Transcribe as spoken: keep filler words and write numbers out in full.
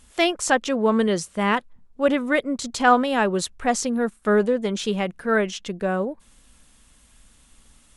think such a woman as that would have written to tell me I was pressing her further than she had courage to go?